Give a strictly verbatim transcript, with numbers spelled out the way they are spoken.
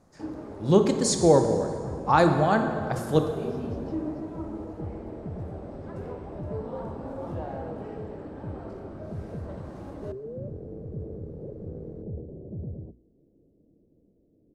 Look at the scoreboard. I won, I flipped.